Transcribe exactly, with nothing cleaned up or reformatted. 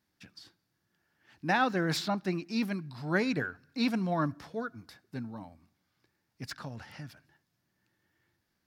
Now there is something even greater, even more important than Rome. It's called heaven.